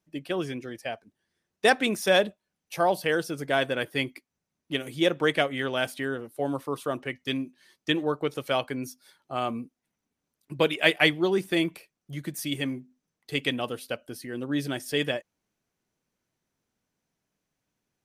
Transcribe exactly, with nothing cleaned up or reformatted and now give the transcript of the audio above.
the Achilles injuries happen. That being said, Charles Harris is a guy that I think, you know, he had a breakout year last year. A former first round pick didn't didn't work with the Falcons, um, but I, I really think you could see him take another step this year. And the reason I say that